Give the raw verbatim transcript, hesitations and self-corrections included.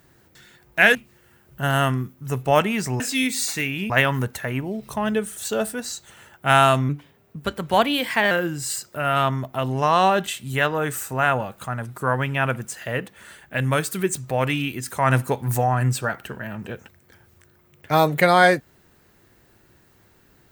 As um, the bodies, as you see, lay on the table kind of surface, um, but the body has um, a large yellow flower kind of growing out of its head, and most of its body is kind of got vines wrapped around it. Um, can I